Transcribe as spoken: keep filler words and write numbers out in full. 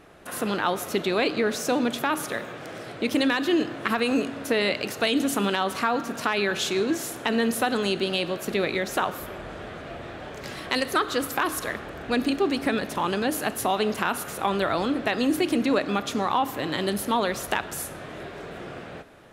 someone else to do it, you're so much faster. You can imagine having to explain to someone else how to tie your shoes and then suddenly being able to do it yourself. And it's not just faster. When people become autonomous at solving tasks on their own, that means they can do it much more often and in smaller steps.